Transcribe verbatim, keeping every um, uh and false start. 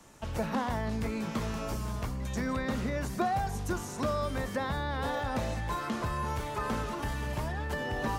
behind me, doing his best to slow me down.